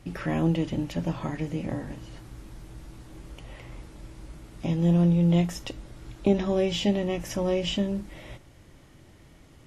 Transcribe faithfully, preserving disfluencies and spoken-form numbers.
grounded into the heart of the earth. And then on your next inhalation and exhalation,